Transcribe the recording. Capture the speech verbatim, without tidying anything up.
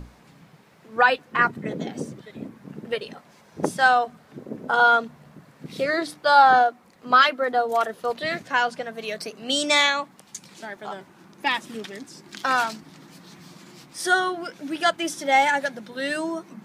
right after this video. So, um, here's the my Brita water filter. Kyle's gonna videotape me now. Sorry for uh, the fast movements. Um, so we got these today. I got the blue